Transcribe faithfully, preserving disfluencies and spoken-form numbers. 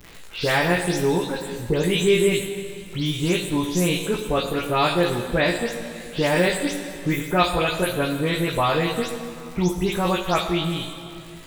शहरात लोक डरी गेदे की जे तुसें एक पत्रकार दे रूपै च शहरै च फिरका परस्त दंगे दे बारे च झूठी खबर छापी ही।